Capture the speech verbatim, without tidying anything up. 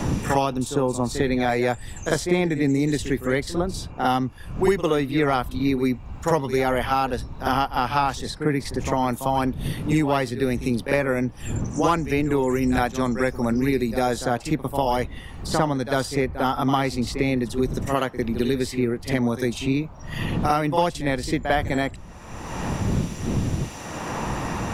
pride themselves on setting a, a standard in the industry for excellence. Um, we believe year after year we probably are our, hardest, uh, our harshest critics to try and find new ways of doing things better, and one vendor in uh, John Breckelman really does uh, typify someone that does set uh, amazing standards with the product that he delivers here at Tamworth each year. I uh, invite you now to sit back and act